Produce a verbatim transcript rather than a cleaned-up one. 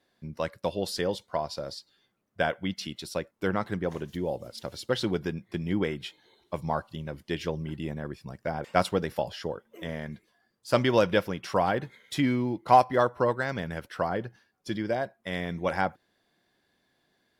like the whole sales process that we teach, it's like they're not going to be able to do all that stuff, especially with the, the new age of marketing, of digital media and everything like that. That's where they fall short. And some people have definitely tried to copy our program and have tried to do that. And what happened